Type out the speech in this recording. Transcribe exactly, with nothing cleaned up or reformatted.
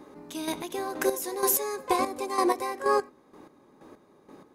結局その全てがまたこ